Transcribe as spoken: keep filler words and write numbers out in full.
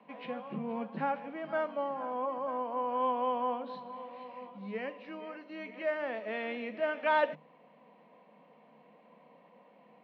که تو تقویم ماست یه جور دیگه عید قدیم